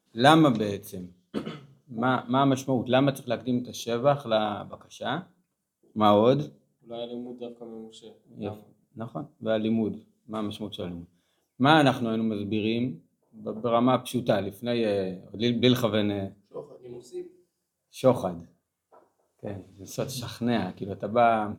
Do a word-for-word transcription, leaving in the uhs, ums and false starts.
למה בעצם? מה, מה המשמעות? למה צריך להקדים את השבח לבקשה? מה עוד? אולי הלימוד דווקא ממשה. נכון, והלימוד. מה המשמעות של הלימוד? מה אנחנו היינו מסבירים ברמה הפשוטה, לפני, בלי לכוון... שוחד, אני מוסיף. שוחד. כן, לנסות לשכנע, כאילו אתה בא,